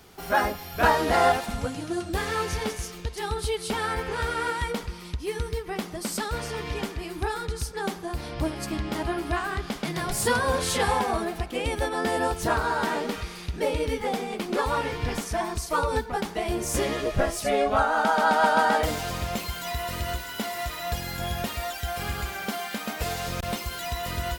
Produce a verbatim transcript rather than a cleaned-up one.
Right, right, left. Well, you move mountains, but don't you try to climb. You can break the songs that can be wrong, just know the words can never rhyme. And I was so sure if I gave them a little time, maybe they'd ignore it, press fast forward, but they simply press rewind.